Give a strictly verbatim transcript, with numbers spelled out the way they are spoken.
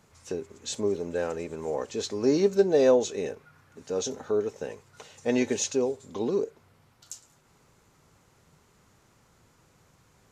to smooth them down even more. Just leave the nails in. It doesn't hurt a thing. And you can still glue it.